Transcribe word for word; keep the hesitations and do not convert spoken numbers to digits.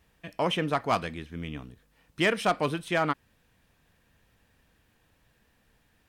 Osiem zakładek jest wymienionych. Pierwsza pozycja na